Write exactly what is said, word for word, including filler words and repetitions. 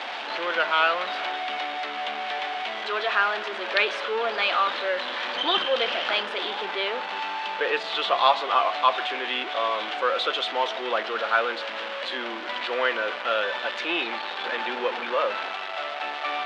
Georgia Highlands. Georgia Highlands is a great school, and they offer multiple different things that you could do. It's just an awesome opportunity um, for such a small school like Georgia Highlands to join a, a, a team and do what we love.